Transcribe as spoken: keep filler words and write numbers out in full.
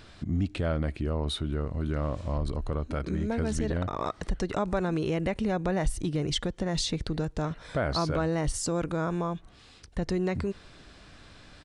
Mi kell neki ahhoz, hogy, a, hogy a, az akaratát véghez meg azért, vigye? A, tehát, hogy abban, ami érdekli, abban lesz igenis kötelességtudata, Persze. abban lesz szorgalma. Tehát, hogy nekünk